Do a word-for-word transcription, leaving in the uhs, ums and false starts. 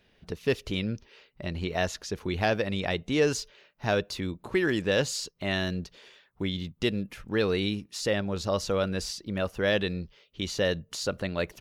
to fifteen. And he asks if we have any ideas how to query this. And we didn't really. Sam was also on this email thread, and he said something like